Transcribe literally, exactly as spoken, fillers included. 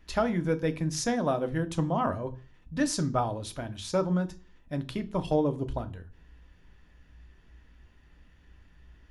tell you that they can sail out of here tomorrow, disembowel a Spanish settlement, and keep the whole of the plunder.